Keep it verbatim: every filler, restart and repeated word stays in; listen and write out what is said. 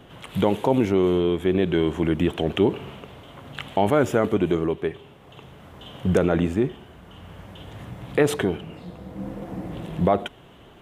Donc, comme je venais de vous le dire tantôt, on va essayer un peu de développer, d'analyser. Est-ce que Bato